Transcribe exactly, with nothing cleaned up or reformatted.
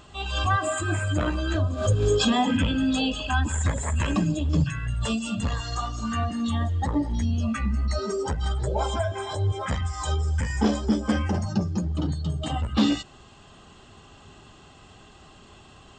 ini kasus ini tidak menyatakan